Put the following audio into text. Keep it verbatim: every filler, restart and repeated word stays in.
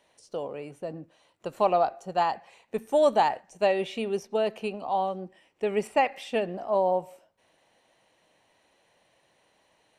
stories and the follow-up to that. Before that, though, she was working on the reception of